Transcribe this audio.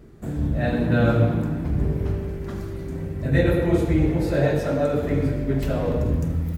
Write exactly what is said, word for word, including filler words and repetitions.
And um, and then of course we also had some other things which I'll